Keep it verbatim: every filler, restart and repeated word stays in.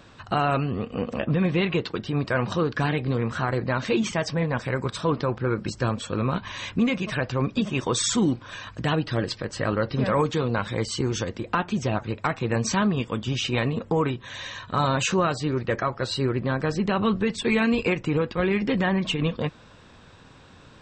მე მე ვერ გეტყვით, იმიტომ რომ მხოლოდ გარეგნული მხარე ვნახე, ისაც მე ვნახე როგორც ცხოველთა უფლებების დამცველმა. მინდა გითხრათ, რომ იქ იყო სულ დავითვალე სპეციალურად, იმიტომ რომ ორჯერ ვნახე ეს სიუჟეტი. ათი ძაღლი, აქედან სამი იყო ჯიშიანი, ორი შუააზიური და კავკასიური ნაგაზი, დაბალბეწვიანი, ერთი როტველერი და დანარჩენი იყვნენ